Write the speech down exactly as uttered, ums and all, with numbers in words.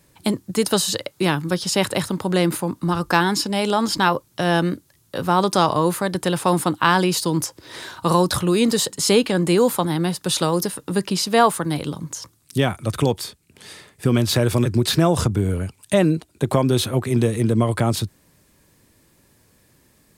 En dit was dus, ja, wat je zegt, echt een probleem voor Marokkaanse Nederlanders. Nou, um, we hadden het al over. De telefoon van Ali stond rood gloeiend. Dus zeker een deel van hem heeft besloten, we kiezen wel voor Nederland. Ja, dat klopt. Veel mensen zeiden van, het moet snel gebeuren. En er kwam dus ook in de, in de Marokkaanse